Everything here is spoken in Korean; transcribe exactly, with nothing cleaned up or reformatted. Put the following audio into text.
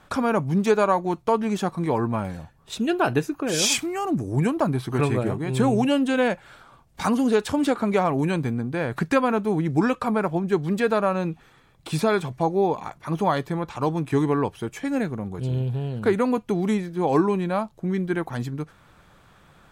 카메라 문제다라고 떠들기 시작한 게 얼마예요? 십 년도 안 됐을 거예요. 십 년은 뭐 오 년도 안 됐을 거예요. 제 기억에. 음. 제가 오 년 전에 방송 제가 처음 시작한 게 한 오 년 됐는데 그때만 해도 이 몰래카메라 범죄 문제다라는 기사를 접하고 방송 아이템을 다뤄본 기억이 별로 없어요. 최근에 그런 거지. 음흠. 그러니까 이런 것도 우리 언론이나 국민들의 관심도